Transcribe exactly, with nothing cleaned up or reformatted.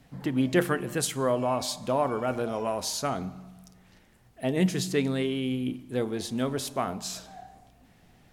to be different if this were a lost daughter rather than a lost son. And interestingly, there was no response.